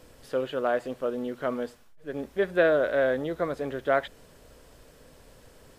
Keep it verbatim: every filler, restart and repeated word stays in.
socializing for the newcomers. The, with the uh, newcomers introduction,